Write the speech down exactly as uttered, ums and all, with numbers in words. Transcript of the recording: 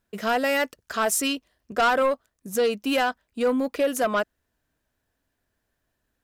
मेघालयांत खासी, गारो, जैतिया ह्यो मुखेल जमाती आसात.